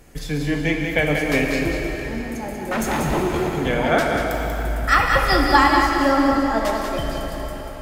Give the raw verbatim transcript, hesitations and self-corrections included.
Since you're a big fan of Stitch. Yeah? I was just glad to steal his other Stitch.